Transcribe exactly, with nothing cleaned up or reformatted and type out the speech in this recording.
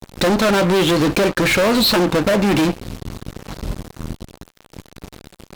Quand on abuse de quelque chose, ça ne peut pas durer.